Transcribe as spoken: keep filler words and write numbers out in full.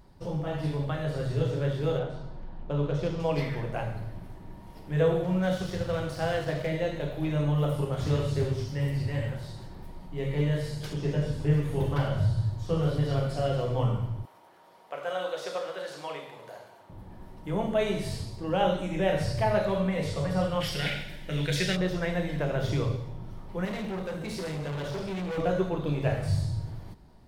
Companys i companyes regidors i regidores, l'educació és molt important. Mireu, una societat avançada és aquella que cuida molt la formació dels seus nens i nenes, i aquelles societats ben formades són les més avançades del món. Per tant, l'educació per nosaltres és molt important. I en un país plural i divers, cada cop més, com és el nostre, l'educació també és una eina d'integració, una eina importantíssima d'integració i d'igualtat d'oportunitats.